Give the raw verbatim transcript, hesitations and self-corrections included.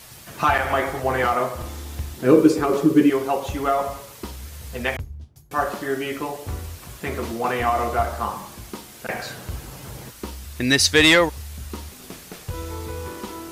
Hi, I'm Mike from one A Auto. I hope this how-to video helps you out. And next parts for your vehicle, think of one A auto dot com. Thanks. In this video,